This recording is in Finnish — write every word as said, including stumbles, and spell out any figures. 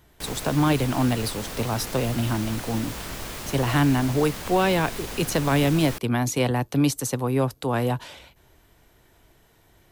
Maiden onnellisuustilastojen ihan niin kuin siellä hännän huippua ja itse vaan jäin miettimään siellä, että mistä se voi johtua ja